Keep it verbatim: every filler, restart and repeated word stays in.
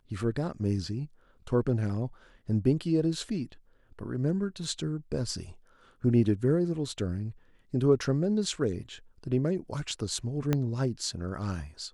He forgot Maisie, Torpenhow, and Binkie at his feet, but remembered to stir Bessie, who needed very little stirring, into a tremendous rage, that he might watch the smoldering lights in her eyes.